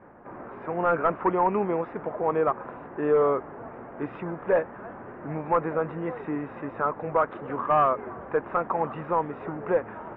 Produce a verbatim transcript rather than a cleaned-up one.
On a un grain de folie en nous, mais on sait pourquoi on est là. Et, euh, et s'il vous plaît, le mouvement des indignés, c'est un combat qui durera peut-être cinq ans, dix ans, mais s'il vous plaît,